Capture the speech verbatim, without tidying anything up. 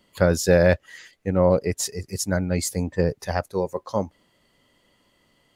because uh, you know it's it, it's not a nice thing to to have to overcome.